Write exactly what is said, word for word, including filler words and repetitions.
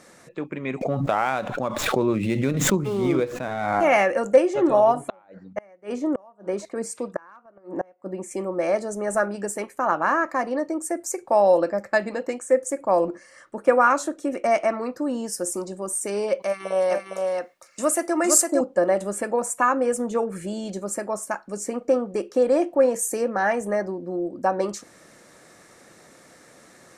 Teu primeiro contato com a psicologia, de onde surgiu Sim. essa... É, eu desde nova, é, desde nova, desde que eu estudava, na época do ensino médio, as minhas amigas sempre falavam, ah, a Karina tem que ser psicóloga, a Karina tem que ser psicóloga, porque eu acho que é, é muito isso, assim, de você, é, é, de você ter uma de escuta, ter... né, de você gostar mesmo de ouvir, de você gostar, você entender, querer conhecer mais, né, do, do, da mente